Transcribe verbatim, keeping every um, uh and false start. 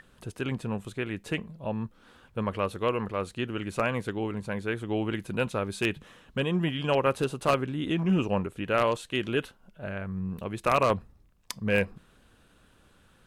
tage stilling til nogle forskellige ting om, hvem har klaret sig godt, hvem har klaret sig skidt, hvilke signings er gode, hvilke signings er ikke så gode, hvilke tendenser har vi set. Men inden vi lige når dertil, så tager vi lige en nyhedsrunde, fordi der er også sket lidt. Um, og vi starter med